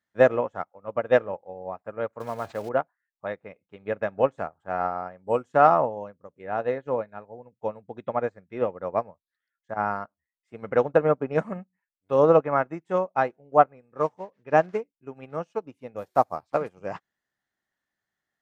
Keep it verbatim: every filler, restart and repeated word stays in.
perderlo, o sea, o no perderlo o hacerlo de forma más segura, joder, que que invierta en bolsa, o sea, en bolsa o en propiedades o en algo un- con un poquito más de sentido, pero vamos, o sea, si me preguntas mi opinión, todo lo que me has dicho, hay un warning rojo grande, luminoso, diciendo estafa, ¿sabes? O sea,